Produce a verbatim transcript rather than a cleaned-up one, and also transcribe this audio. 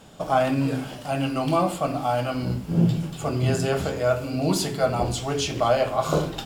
Ein, eine Nummer von einem von mir sehr verehrten Musiker namens Richie Beirach.